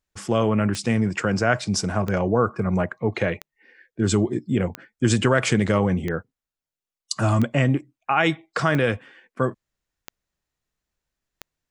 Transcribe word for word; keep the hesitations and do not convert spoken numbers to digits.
flow and understanding the transactions and how they all worked. And I'm like, okay, there's a, you know, there's a direction to go in here. Um, and I kind of, for